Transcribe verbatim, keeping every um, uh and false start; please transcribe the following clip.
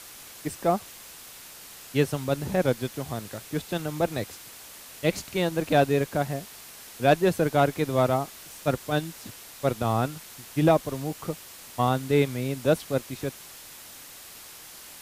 किसका? ये संबंध है रजत चौहान का। क्वेश्चन नंबर नेक्स्ट नेक्स्ट के अंदर क्या दे रखा है? राज्य सरकार के द्वारा सरपंच, प्रधान, जिला प्रमुख मानदेय में दस प्रतिशत